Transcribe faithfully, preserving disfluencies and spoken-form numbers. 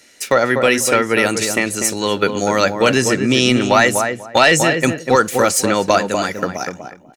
for everybody, so everybody understands this a little bit more. Like, what does it mean? Why is why is it important for us to know about the microbiome?